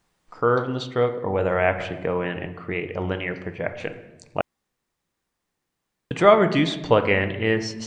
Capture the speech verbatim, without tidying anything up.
curve in the stroke or whether I actually go in and create a linear projection. The Draw Reduce plugin is